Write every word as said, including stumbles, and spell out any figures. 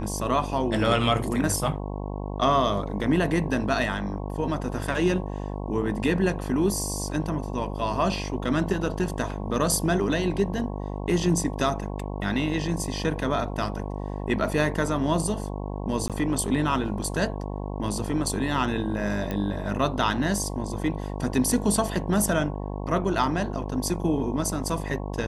الصراحة اللي هو و... الماركتينج، والناس صح؟ اه جميلة جدا بقى يعني فوق ما تتخيل، وبتجيب لك فلوس انت ما تتوقعهاش، وكمان تقدر تفتح براس مال قليل جدا ايجنسي بتاعتك. يعني ايه ايجنسي؟ الشركة بقى بتاعتك يبقى فيها كذا موظف، موظفين مسؤولين عن البوستات، موظفين مسؤولين عن ال ال الرد على الناس، موظفين فتمسكوا صفحة مثلا رجل اعمال، او تمسكوا مثلا صفحة